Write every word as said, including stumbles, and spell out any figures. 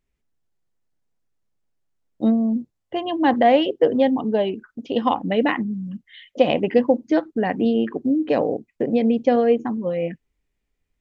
Ừm, thế nhưng mà đấy tự nhiên mọi người, chị hỏi mấy bạn trẻ về cái hôm trước là đi cũng kiểu tự nhiên đi chơi xong rồi